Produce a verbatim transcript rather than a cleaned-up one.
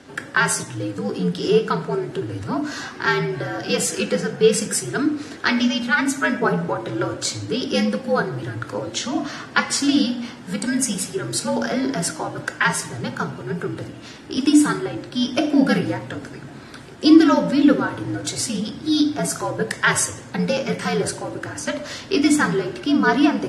Acid లేదు, ఇంక ఏ component లేదు. And yes it is a basic serum. And ఇది ట్రాన్స్పరెంట్ వైట్ బాటిల్లో వచ్చింది. ఎందుకు అని మీరు అనుకోవచ్చు. యాక్చువల్లీ విటమిన్ సి సీరమ్స్ లో ఎల్ అస్కార్బిక్ యాసిడ్ అనే కంపోనెంట్ ఉంటుంది. ఇది సన్లైట్ కి ఎక్కువగా రియాక్ట్ అవుతుంది. ఇందులో వీళ్ళు వాడింది వచ్చేసి ఈ అస్కార్బిక్ యాసిడ్ అంటే ఎథైల్ అస్కార్బిక్ యాసిడ్. ఇది సన్లైట్ కి మరీ అంత